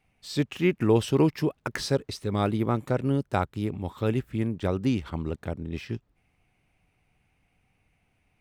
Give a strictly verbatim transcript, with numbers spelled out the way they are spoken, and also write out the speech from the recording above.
Straight لوسرو چھُ اَکثَر استعمال یِوان کرنہٕ تاکہِ یہِ مُخٲلِف یِن جلدٕی حملہٕ کرنہٕ نِش۔